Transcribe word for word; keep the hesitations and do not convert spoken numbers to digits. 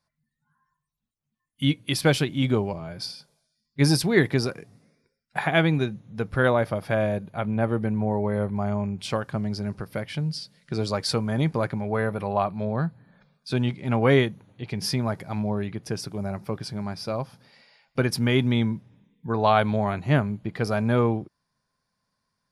e- especially ego-wise. Because it's weird, because having the, the prayer life I've had, I've never been more aware of my own shortcomings and imperfections, because there's like so many, but like I'm aware of it a lot more. So in, you, in a way, it, it can seem like I'm more egotistical in that I'm focusing on myself, but it's made me rely more on him, because I know